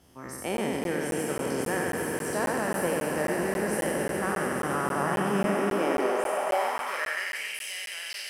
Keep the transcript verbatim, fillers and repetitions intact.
And irresistible desserts. Start by saving thirty percent of the time on all body care.